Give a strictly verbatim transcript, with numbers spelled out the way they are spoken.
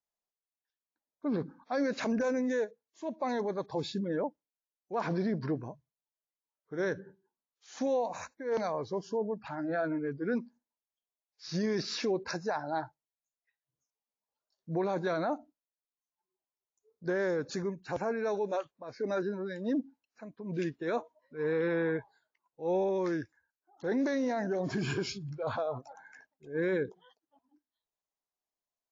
그래서, 아니, 왜 잠자는 게 수업방해보다 더 심해요? 왜 아들이 물어봐? 그래, 수업, 학교에 나와서 수업을 방해하는 애들은 지읒시옷하지 않아. 뭘 하지 않아? 네, 지금 자살이라고 마, 말씀하신 선생님 상품 드릴게요. 네, 오, 뱅뱅이 안경 드리겠습니다. 네.